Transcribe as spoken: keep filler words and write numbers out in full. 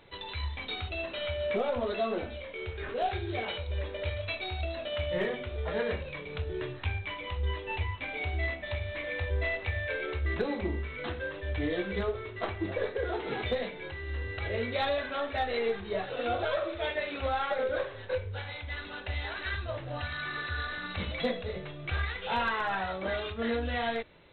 Vamos la cámara. ¿Eh? ¿A ver? Dugu. ¿Quién yo? Ella es una de ella. Pero no buscan el igual. Ah, bueno, no le